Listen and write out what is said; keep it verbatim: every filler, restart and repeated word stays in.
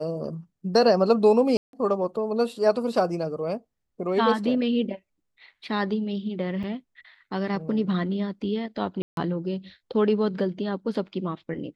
अ, डर है मतलब दोनों में ही है थोड़ा बहुत, तो मतलब या तो फिर शादी ना करो है, फिर वही बेस्ट शादी है। में ही डर शादी में ही डर है। अगर आपको हम्म, निभानी आती है तो आप निभा लोगे। थोड़ी बहुत गलतियां आपको सबकी माफ करनी